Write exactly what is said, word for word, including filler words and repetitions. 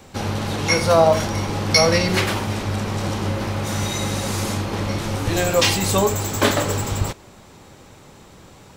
Keza dalim bir eurofsi sot.